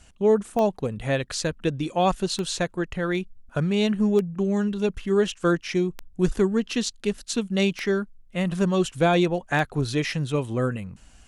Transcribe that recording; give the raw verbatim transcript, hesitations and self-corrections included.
Lord Falkland had accepted the office of secretary, a man who adorned the purest virtue with the richest gifts of nature and the most valuable acquisitions of learning.